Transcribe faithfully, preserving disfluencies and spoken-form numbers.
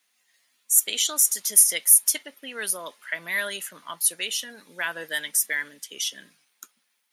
Spatial statistics typically result primarily from observation rather than experimentation.